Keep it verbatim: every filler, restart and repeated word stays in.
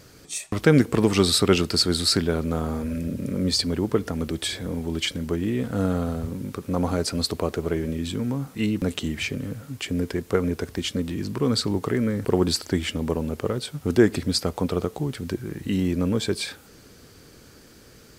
Противник продовжує зосереджувати свої зусилля на місті Маріуполь, там ідуть вуличні бої, намагається наступати в районі Ізюма і на Київщині, чинити певні тактичні дії. Збройні сили України проводять стратегічну оборонну операцію, в деяких містах контратакують і наносять